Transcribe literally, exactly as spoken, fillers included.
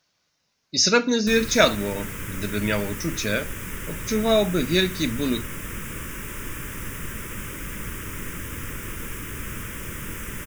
I srebrne zwierciadło, gdyby miało czucie, odczuwałoby wielki ból